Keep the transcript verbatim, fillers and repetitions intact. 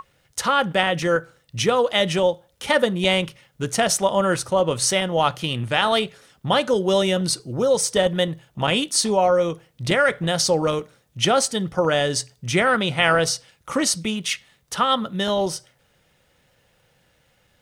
Todd Badger, Joe Edgel, Kevin Yank, the Tesla Owners Club of San Joaquin Valley, Michael Williams, Will Stedman, Mait Suaru, Derek Nesselrote, Justin Perez, Jeremy Harris, Chris Beach, Tom Mills,